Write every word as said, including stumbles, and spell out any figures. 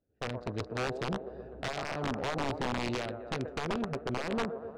France are just awesome. Um, I'm using the uh, ten twenty at the moment.